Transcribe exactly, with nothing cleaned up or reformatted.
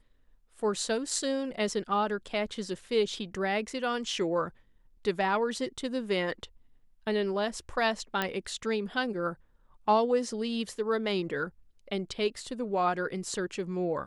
For so soon as an otter catches a fish, he drags it on shore, devours it to the vent, and unless pressed by extreme hunger, always leaves the remainder and takes to the water in search of more.